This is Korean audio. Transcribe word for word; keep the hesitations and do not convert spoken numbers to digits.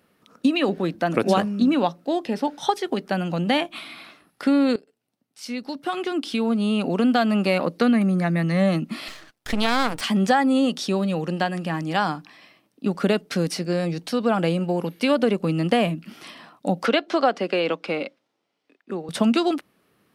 이미 오고 있다는 그렇죠. 와, 이미 왔고 계속 커지고 있다는 건데 그 지구 평균 기온이 오른다는 게 어떤 의미냐면은 그냥 잔잔히 기온이 오른다는 게 아니라 이 그래프 지금 유튜브랑 레인보우로 띄워드리고 있는데 어, 그래프가 되게 이렇게 요 정규분